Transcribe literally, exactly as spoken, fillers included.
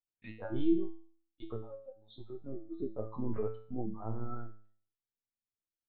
cristalino y pues nosotros me gusta estar como un rato como más